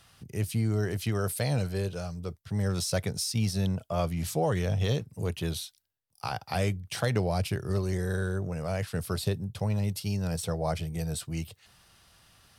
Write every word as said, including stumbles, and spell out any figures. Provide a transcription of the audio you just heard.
if you were if you were a fan of it, um, the premiere of the second season of Euphoria hit, which is I, I tried to watch it earlier when it actually first hit in twenty nineteen, and I started watching it again this week.